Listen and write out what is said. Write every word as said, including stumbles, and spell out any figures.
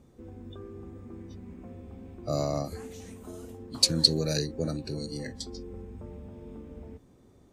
uh, in terms of what I what I'm doing here.